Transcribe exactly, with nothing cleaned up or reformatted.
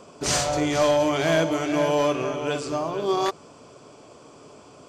يا ابن الرضا